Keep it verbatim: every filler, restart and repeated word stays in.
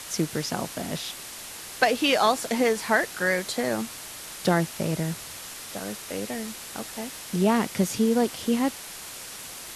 super selfish. But he also, his heart grew too. Darth Vader. Darth Vader. Okay. Yeah, because he like he had